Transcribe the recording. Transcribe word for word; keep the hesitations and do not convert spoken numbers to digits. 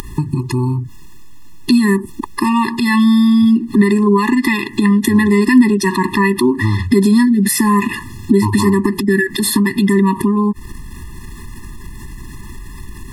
Betul. Iya, kalau yang dari luar kayak yang female guy kan dari Jakarta itu hmm. gajinya lebih besar, bisa, uh-huh. bisa dapat tiga ratus sampai tiga ratus lima puluh.